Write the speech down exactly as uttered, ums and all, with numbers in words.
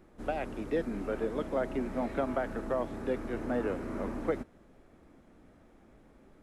Back, he didn't, but it looked like he was going to come back across the stick, just made a, a quick